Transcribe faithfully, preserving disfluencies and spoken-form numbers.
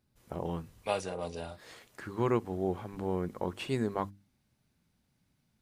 나온 맞아, 맞아. 그거를 보고 한번 어 케인 음악